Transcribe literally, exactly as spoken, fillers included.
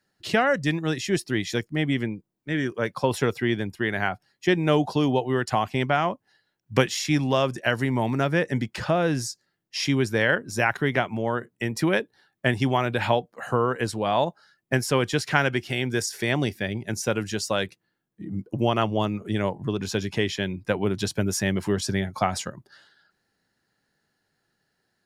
Kiara didn't really, she was three. She's like maybe even, maybe like closer to three than three and a half. She had no clue what we were talking about, but she loved every moment of it. And because she was there, Zachary got more into it and he wanted to help her as well. And so it just kind of became this family thing instead of just like one-on-one, you know, religious education that would have just been the same if we were sitting in a classroom.